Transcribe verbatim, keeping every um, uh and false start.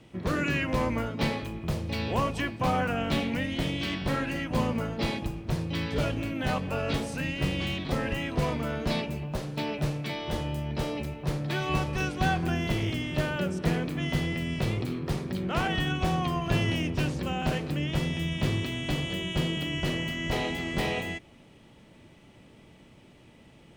Pretty woman, won't you pardon me? Pretty woman, couldn't help but see. Pretty woman, you look as lovely as can be. Are you lonely just like me?